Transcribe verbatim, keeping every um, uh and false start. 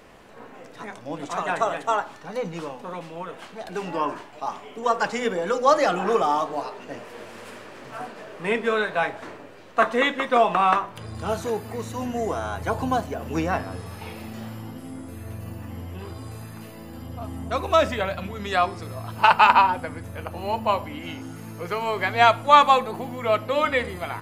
မောချာချာချာလိုက်ဒါနဲ့နေပါတော်တော်မောတယ်အလုံးမသွားဘူးဟာ तू ကတထေးပဲအလုံးသွားတရားလို့လို့လားကွာမင်းပြောတဲ့အတိုင်းတထေးဖြစ်တော့မှဒါဆိုကိုစိုးမိုးကရောက်ခမစီအမွေရတာရောက်ခမစီကလည်းအမွေမရဘူးဆိုတော့ဟာတပည့်တော်ပေါက်ပြီဟိုဆိုခင်ဗျာပွားပေါက်တစ်ခုခုတော့တိုးနေပြီမလား